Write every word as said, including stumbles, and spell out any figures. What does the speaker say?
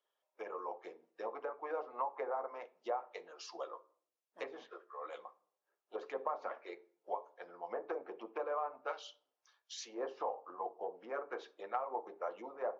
Pero lo que tengo que tener cuidado es no quedarme ya en el suelo. Ese es el problema. Entonces, ¿qué pasa? Que en el momento en que tú te levantas, si eso lo conviertes en algo que te ayude a